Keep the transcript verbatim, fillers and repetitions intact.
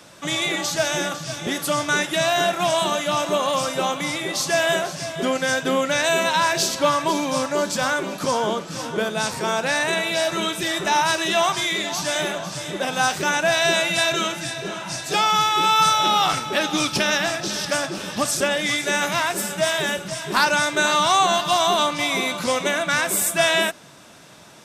میشه بی تو مگه رویا رویا میشه دونه دونه عشقامونو جمع کن بالاخره یه روزی دریا میشه بالاخره یه روزی جان بگو که عشق حسین هسته حرم آقا میکنه مسته